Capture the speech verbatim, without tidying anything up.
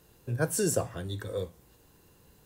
它至少含一个二。